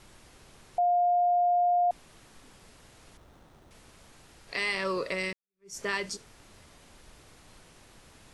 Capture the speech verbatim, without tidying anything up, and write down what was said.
É, é, universidade.